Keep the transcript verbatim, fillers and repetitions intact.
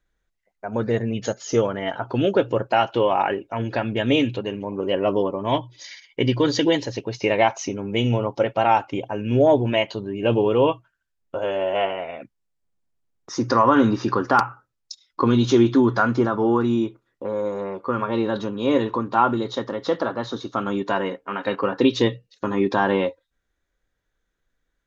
La modernizzazione ha comunque portato al a un cambiamento del mondo del lavoro, no, e di conseguenza se questi ragazzi non vengono preparati al nuovo metodo di lavoro, ehm, si trovano in difficoltà. Come dicevi tu, tanti lavori, eh, come magari il ragioniere, il contabile, eccetera, eccetera, adesso si fanno aiutare da una calcolatrice, si fanno aiutare